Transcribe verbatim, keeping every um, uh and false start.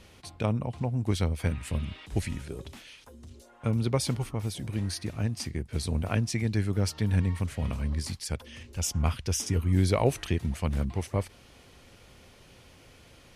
dann auch noch ein größerer Fan von Puffy wird. Ähm, Sebastian Puffpaff ist übrigens die einzige Person, der einzige Interviewgast, den Henning von vornherein gesiezt hat. Das macht das seriöse Auftreten von Herrn Puffpaff